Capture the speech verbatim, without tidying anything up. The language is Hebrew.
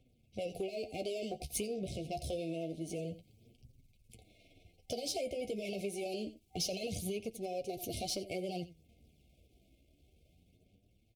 והם כולם עד היום מוקצים בחברת חובבי האירוויזיון. תודה שהייתם איתי באירוויזיון, השנה נחזיק אצבעות להצלחה של עדן